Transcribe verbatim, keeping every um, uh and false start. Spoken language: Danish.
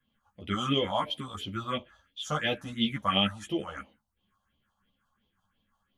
og døde og opstod osv., så er det ikke bare historier.